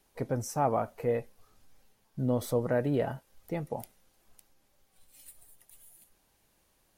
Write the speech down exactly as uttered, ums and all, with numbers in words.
que pensaba que nos sobraría tiempo.